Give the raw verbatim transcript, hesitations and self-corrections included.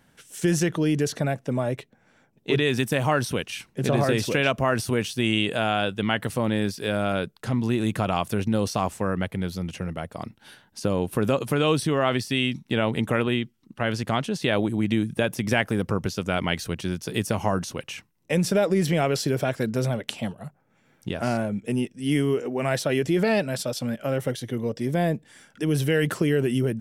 physically disconnect the mic. It is. It's a hard switch. It's it a is hard a straight switch. up hard switch. The uh, the microphone is uh, completely cut off. There's no software mechanism to turn it back on. So for th- for those who are obviously, you know, incredibly privacy conscious, yeah, we, we do. That's exactly the purpose of that mic switch. Is it's it's a hard switch. And so that leads me obviously to the fact that it doesn't have a camera. Yes. Um, and you, you, when I saw you at the event, and I saw some of the other folks at Google at the event, it was very clear that you had